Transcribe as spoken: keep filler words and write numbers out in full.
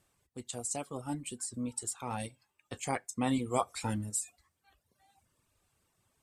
which are several hundreds of meters high, attract many rock climbers.